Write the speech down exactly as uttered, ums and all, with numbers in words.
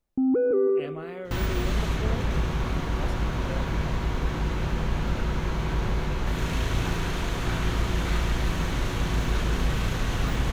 Am I really wonderful?